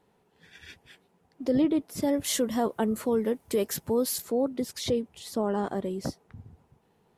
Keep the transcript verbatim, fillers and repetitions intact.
The lid itself should have unfolded to expose four disc-shaped solar arrays.